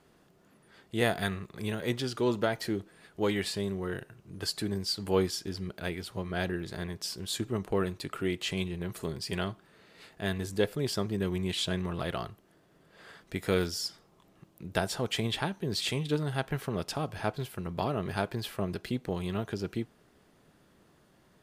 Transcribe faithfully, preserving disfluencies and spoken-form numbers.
Yeah, and you know, it just goes back to what you're saying, where the student's voice is m- like is what matters, and it's super important to create change and influence. You know, and it's definitely something that we need to shine more light on, because that's how change happens. Change doesn't happen from the top; it happens from the bottom. It happens from the people. You know, because the people